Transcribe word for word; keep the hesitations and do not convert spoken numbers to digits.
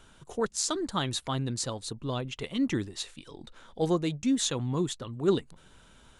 Courts sometimes find themselves obliged to enter this field, although they do so most unwillingly.